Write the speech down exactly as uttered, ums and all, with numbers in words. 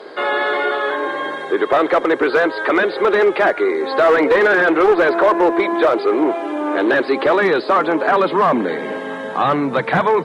The DuPont Company presents Commencement in Khaki, starring Dana Andrews as Corporal Pete Johnson and Nancy Kelly as Sergeant Alice Romney on The Cavalry.